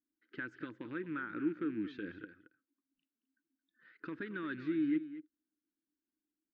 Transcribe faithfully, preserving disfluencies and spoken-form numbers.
که از کافه های معروف بوشهره. کافه ناجی یک